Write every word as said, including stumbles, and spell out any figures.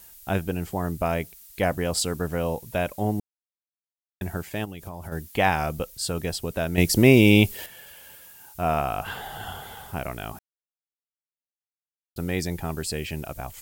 I've been informed by Gabrielle Soberville that only and her family call her Gab. So guess what that makes me? Uh, I don't know. It's an amazing conversation about